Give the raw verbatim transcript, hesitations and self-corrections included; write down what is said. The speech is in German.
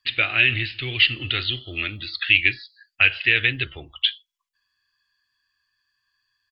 bei allen historischen Untersuchungen des Krieges als der Wendepunkt.